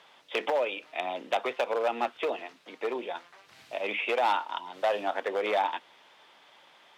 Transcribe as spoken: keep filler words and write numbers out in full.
Se poi eh, da questa programmazione il Perugia eh, riuscirà ad andare in una categoria